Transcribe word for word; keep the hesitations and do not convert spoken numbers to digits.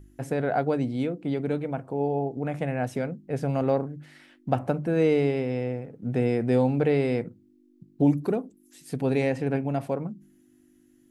hacer Agua di Gio, que yo creo que marcó una generación. Es un olor bastante de, de, de hombre pulcro, si se podría decir de alguna forma.